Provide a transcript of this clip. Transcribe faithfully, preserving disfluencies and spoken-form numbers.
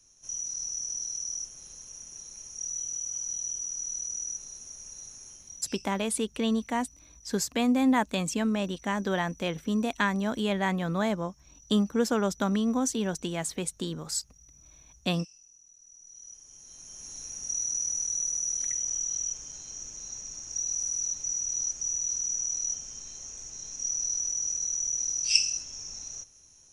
Hospitales y clínicas suspenden la atención médica durante el fin de año y el año nuevo, incluso los domingos y los días festivos. En